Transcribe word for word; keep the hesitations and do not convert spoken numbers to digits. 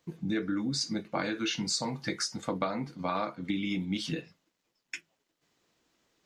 Der Blues mit bayerischen Songtexten verband, war Willy Michl.